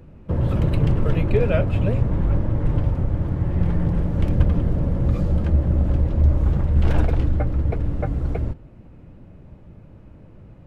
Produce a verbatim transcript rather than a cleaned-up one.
Looking pretty good actually.